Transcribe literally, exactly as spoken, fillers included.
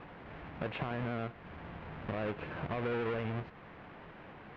a China, like other lanes.